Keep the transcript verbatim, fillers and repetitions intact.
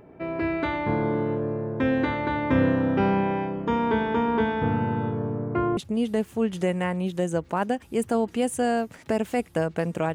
Nici de fulgi de nea, nici de zăpadă. Este o piesă perfectă pentru